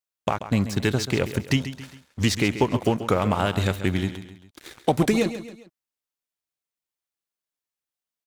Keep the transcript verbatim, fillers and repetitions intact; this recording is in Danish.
bakning til det, der sker, fordi vi skal i bund og grund gøre meget af det her frivilligt. Og på det